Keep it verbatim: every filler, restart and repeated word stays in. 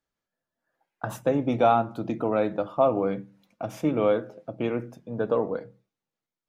As they began to decorate the hallway, a silhouette appeared in the doorway.